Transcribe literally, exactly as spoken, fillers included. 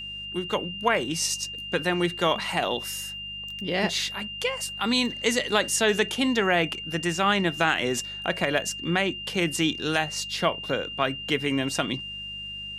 we've got waste, but then we've got health. Yeah. Which I guess, I mean, is it like, so the Kinder Egg, the design of that is, okay, let's make kids eat less chocolate by giving them something